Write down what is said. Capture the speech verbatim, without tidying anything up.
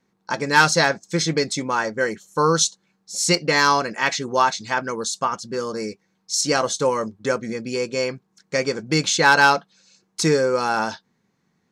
I can now say I've officially been to my very first sit down and actually watch and have no responsibility Seattle Storm W N B A game. Gotta give a big shout out to uh,